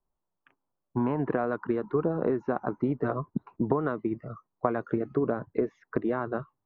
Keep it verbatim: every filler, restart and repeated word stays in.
Mentre la criatura és adida, bona vida; quan la criatura és criada